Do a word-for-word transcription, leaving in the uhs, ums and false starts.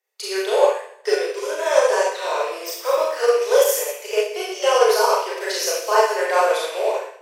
Dear Door, go to Blue Nile dot com and use promo code LISTEN to get fifty dollars off your purchase of five hundred dollars or more.